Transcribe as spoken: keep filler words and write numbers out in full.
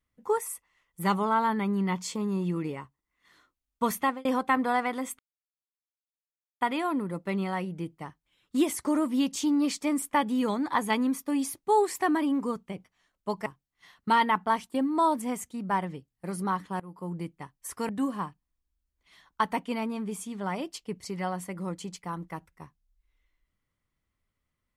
Kus, zavolala na ní nadšeně Julia. Postavili ho tam dole vedle stadionu, doplnila jí Dita. Je skoro větší než ten stadion a za ním stojí spousta maringotek. Poka. Má na plachtě moc hezký barvy, rozmáchla rukou Dita. Skoro duha. A taky na něm visí vlaječky, přidala se k holčičkám Katka.